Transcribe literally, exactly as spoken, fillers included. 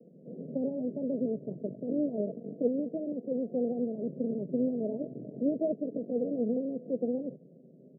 Solamente desde nuestra perspectiva, que no podemos seguir colgando la víctima criminal, no puede ser que cobremos menos que tengamos